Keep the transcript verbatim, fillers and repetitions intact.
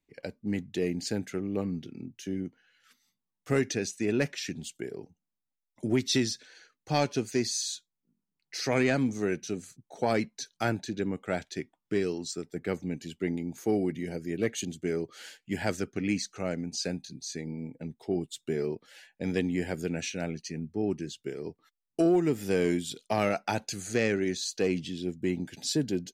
at midday in central London to protest the Elections Bill, which is part of this triumvirate of quite anti-democratic bills that the government is bringing forward. You have the Elections Bill, you have the Police Crime and Sentencing and Courts Bill, and then you have the Nationality and Borders Bill. All of those are at various stages of being considered,